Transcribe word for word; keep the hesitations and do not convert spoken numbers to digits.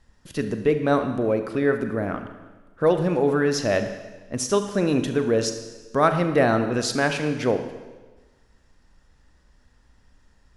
lifted the big mountain boy clear of the ground, hurled him over his head, and still clinging to the wrist, brought him down with a smashing jolt.